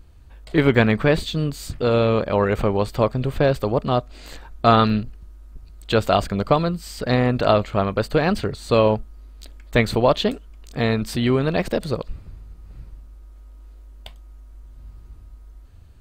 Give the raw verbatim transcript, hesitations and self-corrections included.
If you got any questions, uh, or if I was talking too fast or whatnot, um, just ask in the comments and I'll try my best to answer. So, thanks for watching and see you in the next episode.